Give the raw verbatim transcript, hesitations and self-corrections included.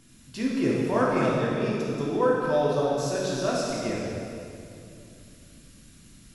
Do give far beyond their means, but the Lord calls on such as us to give.